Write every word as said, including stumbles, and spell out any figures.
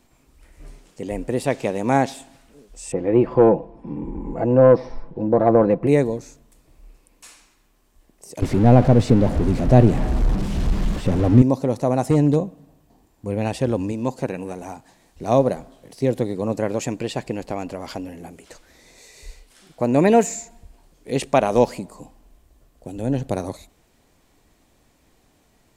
de la empresa que además se le dijo, haznos un borrador de pliegos, al final acaba siendo adjudicataria. O sea, los mismos que lo estaban haciendo vuelven a ser los mismos que reanudan la, la obra. Es cierto que con otras dos empresas que no estaban trabajando en el ámbito. Cuando menos es paradójico, cuando menos es paradójico.